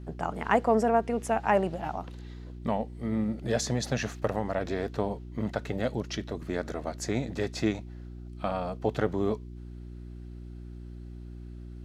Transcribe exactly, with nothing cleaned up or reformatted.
Aj konzervatívca, aj liberála. No, ja si myslím, že v prvom rade je to taký neurčitok vyjadrovací. Deti potrebujú